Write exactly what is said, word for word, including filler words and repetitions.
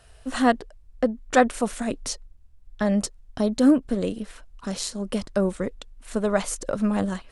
I've had a dreadful fright, and I don't believe I shall get over it for the rest of my life.